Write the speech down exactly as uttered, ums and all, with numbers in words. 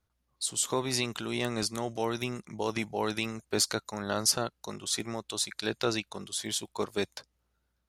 Sus hobbies incluían snowboarding, bodyboarding, pesca con lanza, conducir motocicletas y conducir su Corvette.